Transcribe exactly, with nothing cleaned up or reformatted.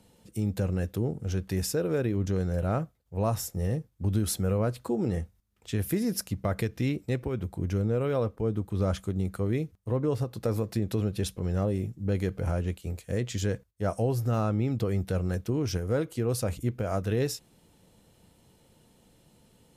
internetu, že tie servery u Joinera vlastne budú smerovať ku mne. Čiže fyzicky pakety nepôjdu ku Joinerovi, ale pôjdu ku záškodníkovi. Robilo sa to tzv. To sme tiež spomínali, bé gé pé hijacking. Hej? Čiže ja oznámim do internetu, že veľký rozsah í pé adries